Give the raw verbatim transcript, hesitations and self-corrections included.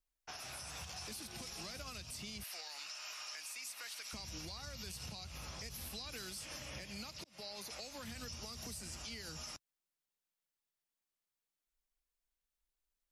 This is put right on a tee for him. And see Svechnikov wire this puck. It flutters and knuckleballs over Henrik Lundqvist's ear.